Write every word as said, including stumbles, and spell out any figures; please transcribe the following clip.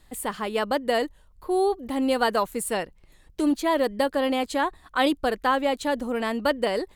सहाय्याबद्दल खूप धन्यवाद ऑफिसर. तुमच्या रद्द करण्याच्या आणि परताव्याच्या धोरणांबद्दल